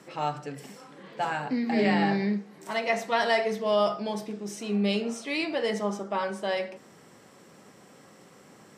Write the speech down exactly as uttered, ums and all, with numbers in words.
part of that. Mm-hmm. Um, yeah. And I guess Wet Leg is what most people see mainstream, but there's also bands like